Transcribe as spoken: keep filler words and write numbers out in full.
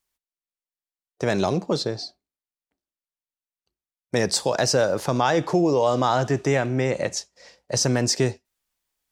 Det var en lang proces. Men jeg tror, altså for mig er kodeordet meget det der med, at altså man skal,